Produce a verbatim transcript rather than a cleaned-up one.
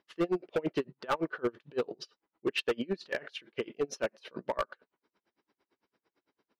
thin, pointed, down-curved bills, which they use to extricate insects from bark.